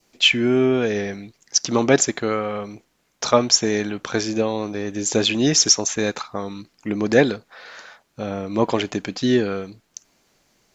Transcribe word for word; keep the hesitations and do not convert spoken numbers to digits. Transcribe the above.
tueux. Et ce qui m'embête, c'est que Trump, c'est le président des, des États-Unis, c'est censé être un- le modèle. Euh, moi, quand j'étais petit, euh,